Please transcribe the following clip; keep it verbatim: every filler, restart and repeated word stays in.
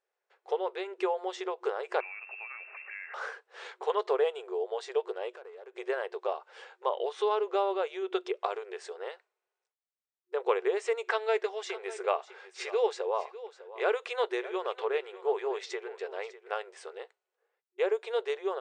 この勉強面白くないからこのトレーニング面白くないからやる気出ないとか、まあ教わる側が言うときあるんですよね。でもこれ冷静に考えてほしいんですが、指導者はやる気の出るようなトレーニングを用意してるんじゃない、ないんですよね。やる気の出るような